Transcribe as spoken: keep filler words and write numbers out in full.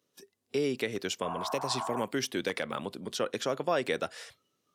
ei-kehitysvammainen, tätä siis varmaan pystyy tekemään, mutta, mutta se on, eikö se ole aika vaikeaa